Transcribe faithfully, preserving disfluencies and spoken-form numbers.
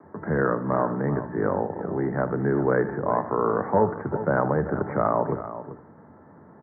repair of Mountain Ingersoll, we have a new way to offer hope to the family, to the child,